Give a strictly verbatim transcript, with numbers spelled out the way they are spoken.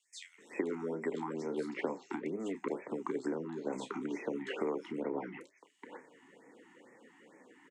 Северную Германию замечал старинный, прочно укрепленный замок, обнесенный широкими рвами.